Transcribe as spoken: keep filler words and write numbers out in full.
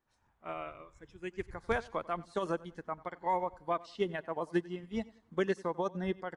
хочу зайти в кафешку, а там все забито, там парковок вообще нет, а возле ди эм ви были свободные парковки.